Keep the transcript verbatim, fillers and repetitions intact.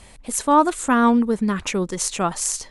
His father frowned with natural distrust.